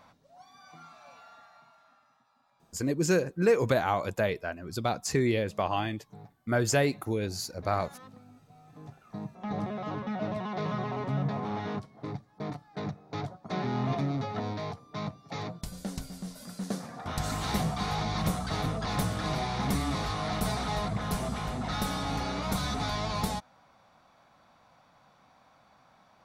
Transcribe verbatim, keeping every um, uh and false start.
And it was a little bit out of date then. It was about two years behind. Mosaic was about...